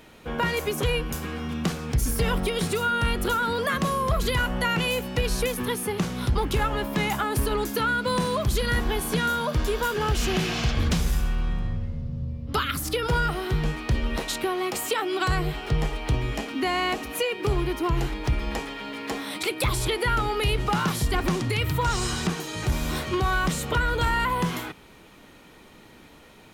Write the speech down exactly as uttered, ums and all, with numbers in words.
Pas l'épicerie, c'est sûr que je dois être en amour. J'ai hâte d'arriver puis je suis stressée. Mon cœur me fait un solo tambour. J'ai l'impression qu'il va me lâcher. Parce que moi, je collectionnerai des petits bouts de toi. Je les cacherai dans mes poches. T'avoue que des fois, moi je prendrai